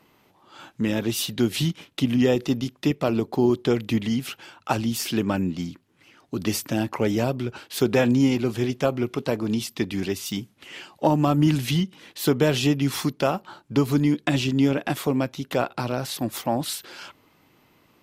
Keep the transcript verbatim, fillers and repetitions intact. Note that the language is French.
mais un récit de vie qui lui a été dicté par le co-auteur du livre, Alice Lehmann-Lee. Au destin incroyable, ce dernier est le véritable protagoniste du récit. Homme à mille vies, ce berger du Fouta, devenu ingénieur informatique à Arras en France,